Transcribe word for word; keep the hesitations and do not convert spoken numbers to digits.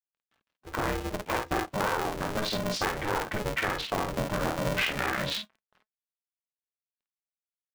The brain of that world listens that how can be transformed into revolutionaries.